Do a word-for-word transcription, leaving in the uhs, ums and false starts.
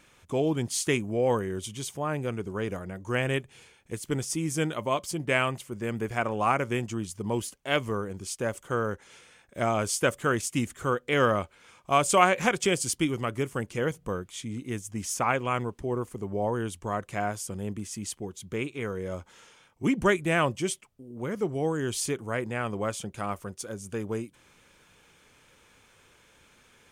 Golden State Warriors are just flying under the radar. Now, granted, it's been a season of ups and downs for them. They've had a lot of injuries, the most ever in the Steph Curry, uh, Steph Curry, Steve Kerr era. Uh, so I had a chance to speak with my good friend Kerith Burke. She is the sideline reporter for the Warriors broadcast on N B C Sports Bay Area. We break down just where the Warriors sit right now in the Western Conference as they wait